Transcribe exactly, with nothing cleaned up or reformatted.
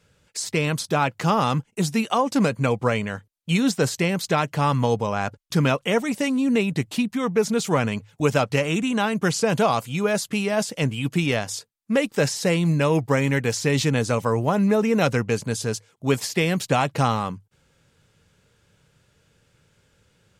Stamps dot com is the ultimate no-brainer. Use the Stamps dot com mobile app to mail everything you need to keep your business running with up to eighty-nine percent off U S P S and U P S. Make the same no-brainer decision as over one million other businesses with Stamps dot com.